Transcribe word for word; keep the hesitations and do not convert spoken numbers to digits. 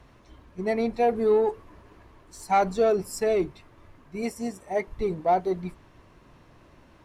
In an interview, Sajal said, "This is acting, but a different